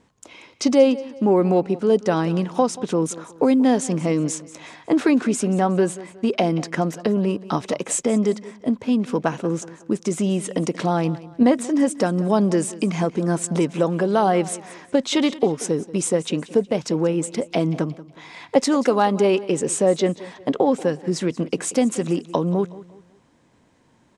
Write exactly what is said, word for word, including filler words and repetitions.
Today, more and more people are dying in hospitals or in nursing homes, and for increasing numbers, the end comes only after extended and painful battles with disease and decline. Medicine has done wonders in helping us live longer lives, but should it also be searching for better ways to end them? Atul Gawande is a surgeon and author who's written extensively on mortality.